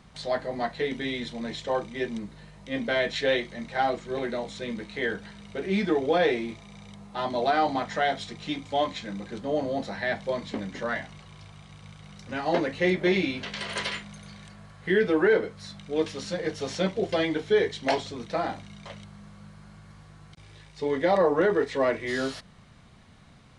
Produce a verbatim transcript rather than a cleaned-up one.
It's like on my K Bs when they start getting in bad shape and cows really don't seem to care. But either way, I'm allowing my traps to keep functioning because no one wants a half functioning trap. Now on the K B, here are the rivets. Well, it's a, it's a simple thing to fix most of the time. So we got our rivets right here.